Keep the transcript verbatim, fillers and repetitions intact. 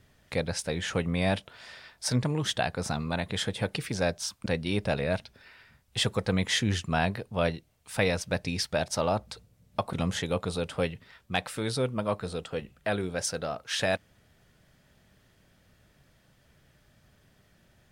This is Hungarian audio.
kérdezte is, hogy miért. Szerintem lusták az emberek, és hogyha kifizetsz egy ételért, és akkor te még süsd meg, vagy fejezd be tíz perc alatt, a különbség a között, hogy megfőzöd, meg a között, hogy előveszed a ser.